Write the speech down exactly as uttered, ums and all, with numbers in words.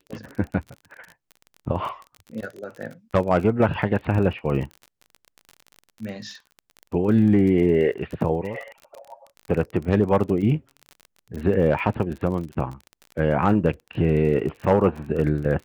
صح. يلا تمام. طب اجيب لك حاجة سهلة شوية. ماشي. تقول لي الثورات ترتبها لي برضو ايه ز- حسب الزمن بتاعها. آه، عندك آه، الثورة الز-